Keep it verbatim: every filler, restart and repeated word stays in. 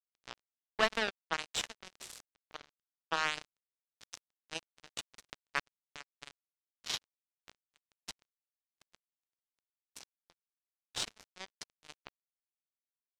whether my choice by